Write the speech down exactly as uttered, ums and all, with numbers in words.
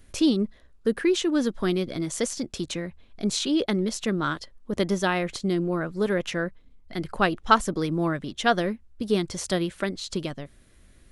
Teen, Lucretia was appointed an assistant teacher, and she and Mister Mott, with a desire to know more of literature, and quite possibly more of each other, began to study French together.